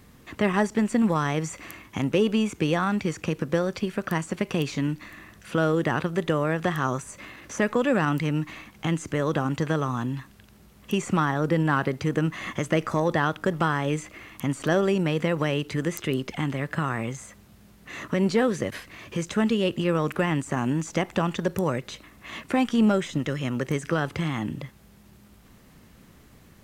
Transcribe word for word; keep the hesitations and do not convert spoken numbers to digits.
Their husbands and wives, and babies beyond his capability for classification, flowed out of the door of the house, circled around him, and spilled onto the lawn. He smiled and nodded to them as they called out goodbyes and slowly made their way to the street and their cars. When Joseph, his twenty-eight-year-old grandson, stepped onto the porch, Frankie motioned to him with his gloved hand.